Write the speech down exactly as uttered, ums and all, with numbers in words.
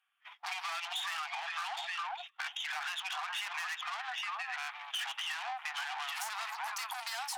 qu'on va annoncer un grand plan qui va résoudre un tiers des écoles sur dix ans, mais malheureusement, ça va vous coûter combien ?